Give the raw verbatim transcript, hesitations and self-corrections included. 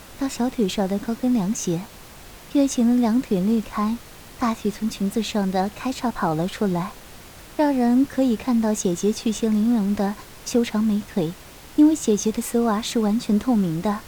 到小腿上的高跟凉鞋，月琴的两腿裂开，大体从裙子上的开叉跑了出来，让人可以看到姐姐曲线玲珑的修长美腿。因为姐姐的丝袜是完全透明的，